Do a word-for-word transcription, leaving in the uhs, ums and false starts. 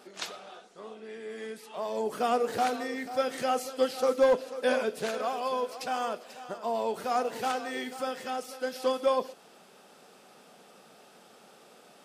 آخر خلیفه خسته شد و اعتراف کرد. آخر خلیفه خسته شد و